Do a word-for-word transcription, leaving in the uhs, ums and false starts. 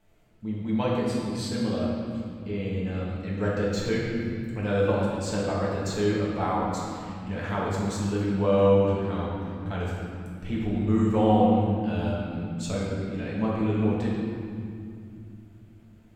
We, we might get something similar in um, in Red Dead two. I know a lot has been said about Red Dead two, about you know how it's almost a living world and how kind of people move on. Um, so you know it might be a little more di-